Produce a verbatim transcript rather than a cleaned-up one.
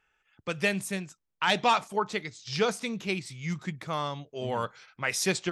But then since I bought four tickets just in case you could come or my sister